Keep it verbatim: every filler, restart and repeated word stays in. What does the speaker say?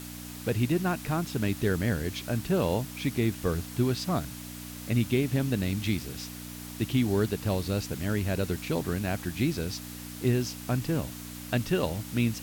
But he did not consummate their marriage until she gave birth to a son, and he gave him the name Jesus. The key word that tells us that Mary had other children after Jesus is until. Until means